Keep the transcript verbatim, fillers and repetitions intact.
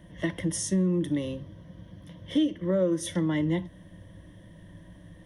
that consumed me. Heat rose from my neck.